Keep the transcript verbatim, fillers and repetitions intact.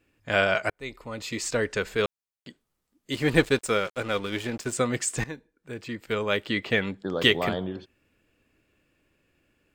Uh, I think once you start to feel, even if it's a an illusion to some extent, that you feel like you can You're like get. Con-